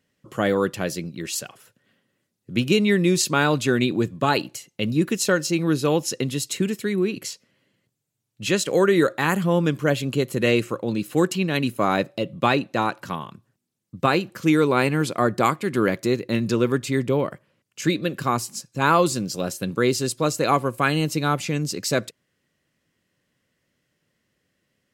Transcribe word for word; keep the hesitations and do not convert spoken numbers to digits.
prioritizing yourself. Begin your new smile journey with Byte, and you could start seeing results in just two to three weeks. Just order your at-home impression kit today for only fourteen ninety-five at byte dot com. Byte clear liners are doctor-directed and delivered to your door. Treatment costs thousands less than braces, plus they offer financing options, except